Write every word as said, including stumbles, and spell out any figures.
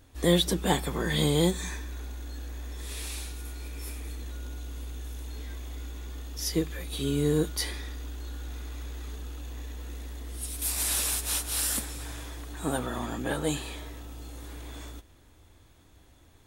There's the back of her head. Super cute. I love her on her belly.